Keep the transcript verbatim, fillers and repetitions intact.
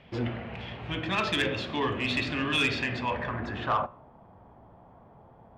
Can I ask you about the score of use? It's going to really seem to like come into sharp